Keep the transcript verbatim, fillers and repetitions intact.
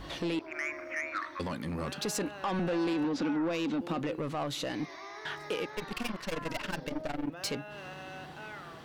complete lightning rod. Just an unbelievable sort of wave of public revulsion. It, it became clear that it had been done to